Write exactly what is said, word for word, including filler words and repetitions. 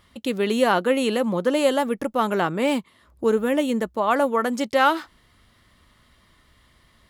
க்கு வெளிய அகழியில முதலையெல்லாம் விட்டிருப்பாங்களாமே, ஒருவேளை இந்த பாலம் உடைஞ்சிட்டா?